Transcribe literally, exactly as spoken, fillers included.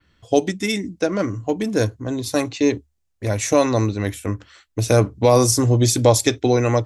Hobi değil demem. Hobi de hani sanki, yani şu anlamda demek istiyorum. Mesela bazısının hobisi basketbol oynamak